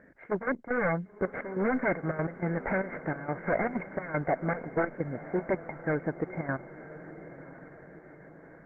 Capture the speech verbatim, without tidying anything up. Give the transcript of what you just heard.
She went down, but she lingered a moment in the peristyle for any sound that might waken the sleeping echoes of the town.